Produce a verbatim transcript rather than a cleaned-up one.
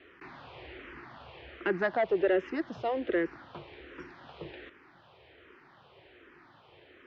От заката до рассвета саундтрек.